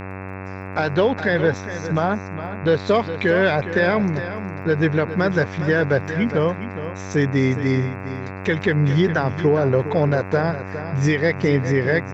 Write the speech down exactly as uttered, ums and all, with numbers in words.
à d'autres investissements, de sorte qu'à terme, le développement de la filière batterie, là, c'est des, des quelques milliers d'emplois là, qu'on attend, directs et indirects.